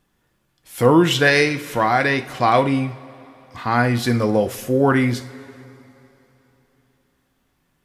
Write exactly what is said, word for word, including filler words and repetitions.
Thursday, Friday, cloudy, highs in the low forties.